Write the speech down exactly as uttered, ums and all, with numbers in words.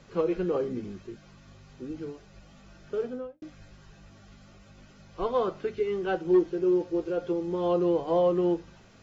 تاریخ نائی می‌نویسید. دیدین شما؟ تاریخ نائی. آقا تو که اینقدر حوصله و قدرت و مال و حال و